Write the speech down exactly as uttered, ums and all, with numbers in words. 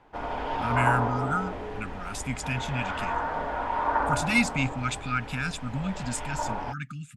I'm Aaron Berger, Nebraska Extension Educator. For today's Beef Watch podcast, we're going to discuss an article from